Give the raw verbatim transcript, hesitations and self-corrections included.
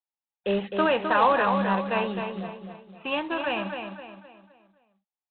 Esto es ahora un arcaísmo, siendo Renfe.